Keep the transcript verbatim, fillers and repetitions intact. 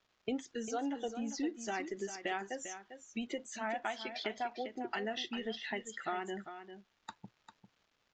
Insbesondere die Südseite des Berges bietet zahlreiche Kletterrouten aller Schwierigkeitsgrade.